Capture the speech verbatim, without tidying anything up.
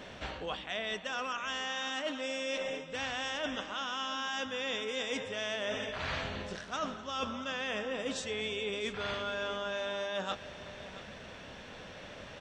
وحيدر علي دم حاميته تخضب مشيبه